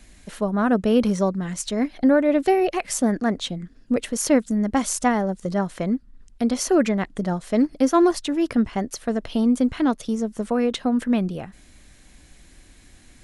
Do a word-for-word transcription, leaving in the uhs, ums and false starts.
The Foremouth obeyed his old master and ordered a very excellent luncheon, which was served in the best style of the Dolphin, and a sojourn at the Dolphin is almost a recompense for the pains and penalties of the voyage home from India.